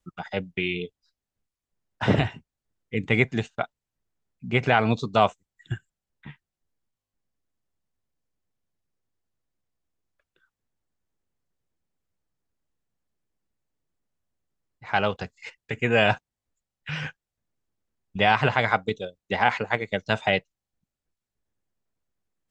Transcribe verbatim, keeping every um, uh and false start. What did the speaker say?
بحب إيه؟ انت جيت لي في... جيت لي على نقطة ضعف. حلاوتك انت كده. دي احلى حاجة حبيتها، دي احلى حاجة اكلتها في حياتي.